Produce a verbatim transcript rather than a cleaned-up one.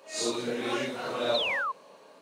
so that we